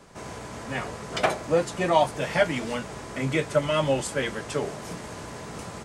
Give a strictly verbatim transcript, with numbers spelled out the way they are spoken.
Now, let's get off the heavy one and get to Mamo's favorite tool.